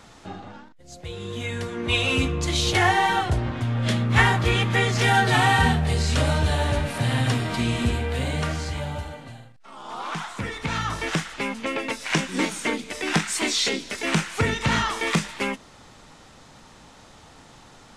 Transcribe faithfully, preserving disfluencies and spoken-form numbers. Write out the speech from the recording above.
It's me you need to show. How deep is your love? Is your love? How deep is your love? Freak out! You freak, says she.